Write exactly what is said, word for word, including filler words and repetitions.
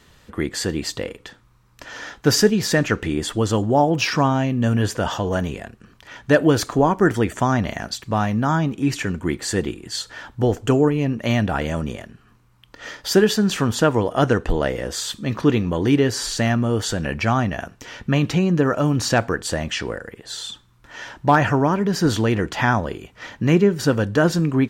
Greek city-state. The city centerpiece was a walled shrine known as the Hellenion that was cooperatively financed by nine eastern Greek cities, both Dorian and Ionian. Citizens from several other Peleus, including Miletus, Samos, and Aegina, maintained their own separate sanctuaries. By Herodotus's later tally, natives of a dozen Greek